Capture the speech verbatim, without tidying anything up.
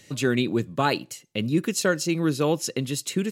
journey with Byte, and you could start seeing results in just two to